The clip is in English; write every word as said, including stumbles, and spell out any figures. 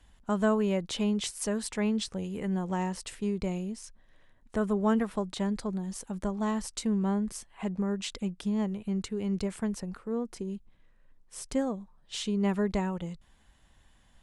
Although he had changed so strangely in the last few days, though the wonderful gentleness of the last two months had merged again into indifference and cruelty, still she never doubted.